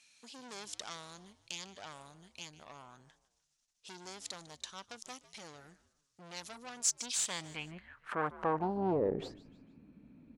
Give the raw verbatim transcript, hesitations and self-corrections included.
He lived on and on and on. He lived on the top of that pillar, never once descending, for thirty years.